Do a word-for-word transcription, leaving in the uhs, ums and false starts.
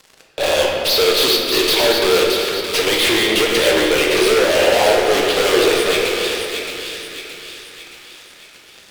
Um, so it's just, it's hard to, to make sure you get to everybody, because there are a lot of great players, I think.